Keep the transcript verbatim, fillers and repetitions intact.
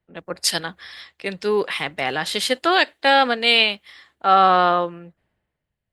মনে পড়ছে না। কিন্তু হ্যাঁ, বেলা শেষে তো একটা মানে